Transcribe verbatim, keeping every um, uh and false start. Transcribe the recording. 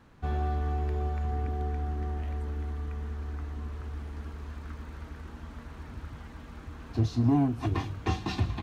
C'è silenzio.